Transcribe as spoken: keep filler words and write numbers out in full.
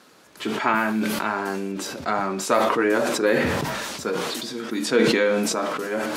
Japan and um, South Korea today, so specifically Tokyo and South Korea.